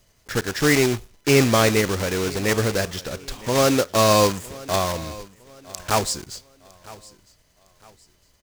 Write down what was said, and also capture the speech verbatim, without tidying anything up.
trick-or-treating in my neighborhood. It was a neighborhood that had just a ton of um, houses.